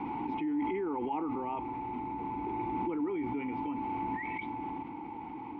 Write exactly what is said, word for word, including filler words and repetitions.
to your ear a water drop, what it really is doing is going